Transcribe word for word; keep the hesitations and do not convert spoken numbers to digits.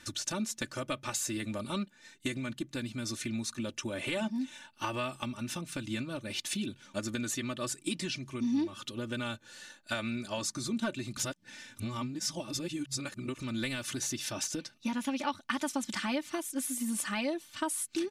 Substanz, der Körper passt sich irgendwann an, irgendwann gibt er nicht mehr so viel Muskulatur her, mhm. aber am Anfang verlieren wir recht viel. Also wenn das jemand aus ethischen Gründen mhm. macht oder wenn er ähm, aus gesundheitlichen Gründen man längerfristig fastet. Ja, das habe ich auch. Hat das was mit Heilfasten? Ist es dieses Heilfasten?